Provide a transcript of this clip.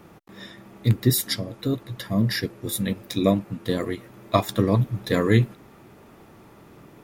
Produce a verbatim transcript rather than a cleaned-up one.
In this charter the township was named Londonderry, after Londonderry.